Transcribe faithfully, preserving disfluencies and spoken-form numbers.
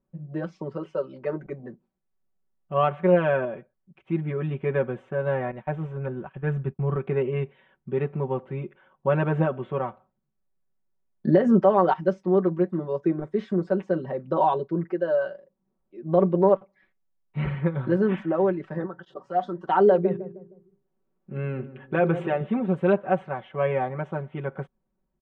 ده اصلا مسلسل جامد جدا. هو على فكرة كتير بيقول لي كده، بس انا يعني حاسس ان الاحداث بتمر كده ايه، برتم بطيء، وانا بزهق بسرعة. لازم طبعا الاحداث تمر برتم بطيء، مفيش مسلسل هيبدأوا على طول كده ضرب نار. لازم في الاول يفهمك الشخصيه عشان تتعلق بيها. امم لا بس يعني في مسلسلات اسرع شوية، يعني مثلا في لا